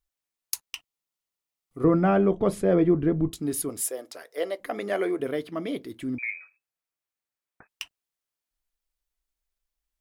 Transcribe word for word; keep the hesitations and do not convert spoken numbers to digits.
Ronalo Kosewe yudre but Nissan Center. En kama inyalo yude rech mamit e chuny